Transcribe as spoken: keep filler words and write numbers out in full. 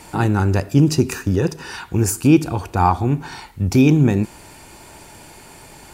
einander integriert. Und es geht auch darum, den Menschen